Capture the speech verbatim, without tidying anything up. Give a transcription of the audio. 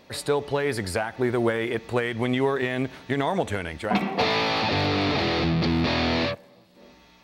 still plays exactly the way it played when you were in your normal tunings, right?